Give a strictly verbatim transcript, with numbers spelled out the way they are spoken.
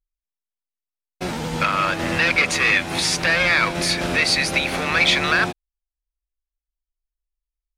Uh, negative. Stay out. This is the formation lab.